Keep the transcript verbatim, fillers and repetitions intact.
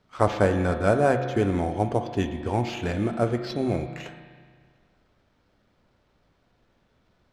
Rafael Nadal a actuellement remporté du Grand Chelem avec son oncle.